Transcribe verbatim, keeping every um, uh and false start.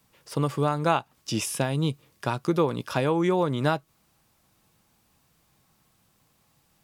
その不安が実際に学童に通うようになって